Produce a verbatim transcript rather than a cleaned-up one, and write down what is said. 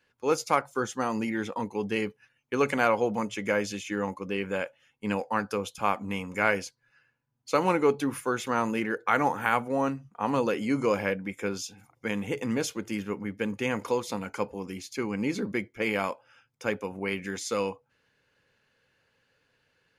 But let's talk first round leaders, Uncle Dave. You're looking at a whole bunch of guys this year, Uncle Dave, that, you know, aren't those top name guys. So I want to go through first round leader. I don't have one. I'm going to let you go ahead because I've been hit and miss with these, but we've been damn close on a couple of these too. And these are big payout type of wagers. So